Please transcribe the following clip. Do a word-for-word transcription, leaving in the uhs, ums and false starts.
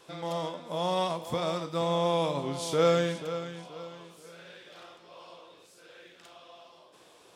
ما فردا حسین